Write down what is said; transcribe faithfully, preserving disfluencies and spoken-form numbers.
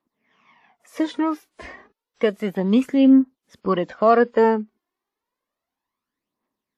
Всъщност, като се замислим, според хората,